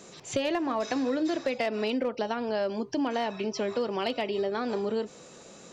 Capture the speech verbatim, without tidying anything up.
சேலம் மாவட்டம் உளுந்தூர்பேட்டை மெயின் ரோட்டில் தான் அங்கே முத்துமலை அப்படின்னு சொல்லிட்டு ஒரு மலைக்கு அடியில் தான் அந்த முருகர்